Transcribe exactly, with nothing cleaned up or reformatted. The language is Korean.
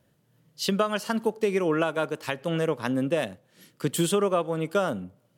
신방을 산 꼭대기로 올라가 그 달동네로 갔는데 그 주소로 가보니까